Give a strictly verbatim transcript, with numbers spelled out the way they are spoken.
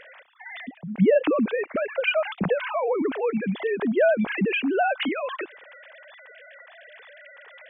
Ja, zur Weltmeisterschaft der Frauen wurden im selben Jahr im finnischen Lapio ausgetragen.